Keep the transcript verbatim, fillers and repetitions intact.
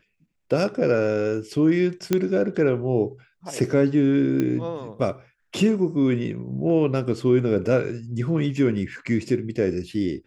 だから、そういうツールがあるから、もうはい。世界中、うん。まあ、中国にもなんかそういうのがだ日本以上に普及してるみたいだし、